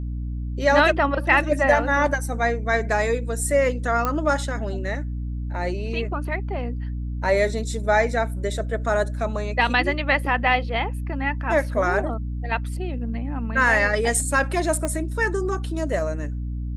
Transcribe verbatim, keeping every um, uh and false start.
E ela Não, também então não você precisa avisa dar ela. nada, só vai, vai dar eu e você, então ela não vai achar ruim, né? Sim, Aí, com certeza. aí a gente vai, já deixa preparado com a mãe Ainda mais aqui. aniversário da Jéssica, né? A É claro. caçula. Não é possível, né? A mãe Ah, é, vai. aí você sabe que a Jéssica sempre foi a dondoquinha dela, né?